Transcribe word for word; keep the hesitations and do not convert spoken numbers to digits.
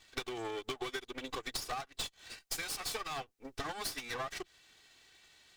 do, do goleiro do Milinkovic-Savic, sensacional. Então, assim, eu acho